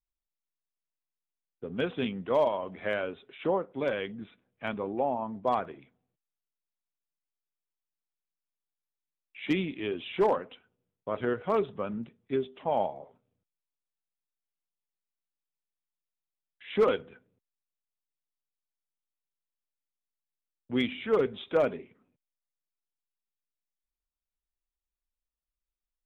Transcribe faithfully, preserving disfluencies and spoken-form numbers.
The missing dog has short legs and a long body. She is short, but her husband is tall. Should. We should study.